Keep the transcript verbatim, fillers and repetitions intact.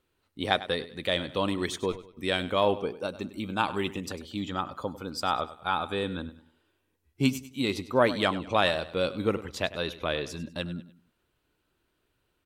you had the, the game at Donny where he scored the own goal, but that didn't, even that really didn't take a huge amount of confidence out of out of him. And he's you know, he's a great young player, but we've got to protect those players. And, and